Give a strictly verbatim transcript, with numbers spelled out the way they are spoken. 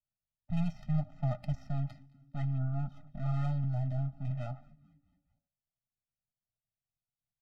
Please look for Essence when you reach Lorelei Meadow Middle.